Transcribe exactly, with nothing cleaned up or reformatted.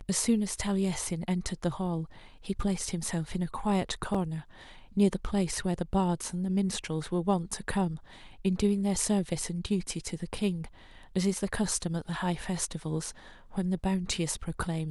As soon as Taliesin entered the hall, he placed himself in a quiet corner, near the place where the bards and the minstrels were wont to come, in doing their service and duty to the king, as is the custom at the high festivals, when the bounteous proclaim